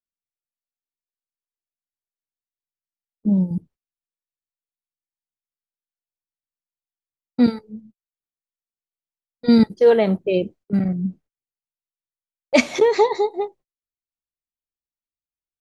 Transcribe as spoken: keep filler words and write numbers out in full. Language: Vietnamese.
Ừm. Ừm. Ừm, chưa làm kịp. Ừm.